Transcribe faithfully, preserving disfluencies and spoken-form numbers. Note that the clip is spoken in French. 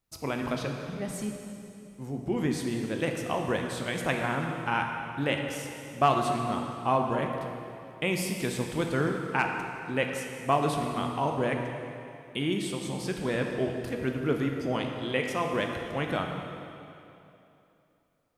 pour l'année prochaine. Merci. Vous pouvez suivre Lex Albrecht sur Instagram à Lex, barre de soulignement Albrecht, ainsi que sur Twitter à Lex, barre de soulignement Albrecht, et sur son site web au w w w point lex albrecht point com.